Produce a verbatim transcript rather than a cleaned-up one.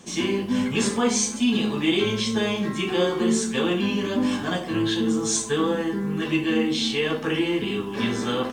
Не спасти, не уберечь тайн декабрьского мира, а на крышах застывает набегающая прерия внезапно.